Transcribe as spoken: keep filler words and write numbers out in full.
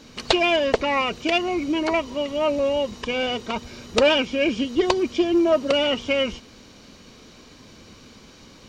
Czeka, через милого голубчика, брешеш, дівчино, брешеш.